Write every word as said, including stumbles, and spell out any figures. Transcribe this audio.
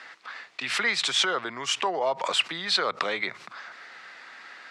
De fleste søer vil nu stå op og spise og drikke.